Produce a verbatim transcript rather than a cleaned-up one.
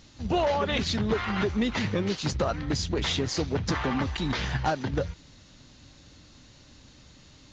Boy, then she looked at me, and then she started to swish, and so I took her my key out of the